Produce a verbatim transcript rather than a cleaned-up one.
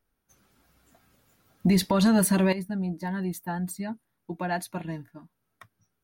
Disposa de serveis de mitjana distància operats per Renfe.